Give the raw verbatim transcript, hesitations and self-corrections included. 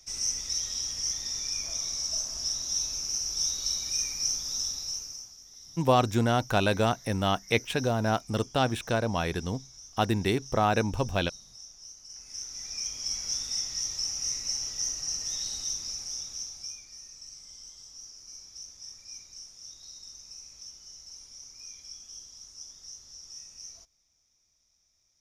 വാർജുന കലഗ എന്ന യക്ഷഗാന നൃത്താവിഷ്കാരമായിരുന്നു അതിന്റെ പ്രാരംഭഫലം.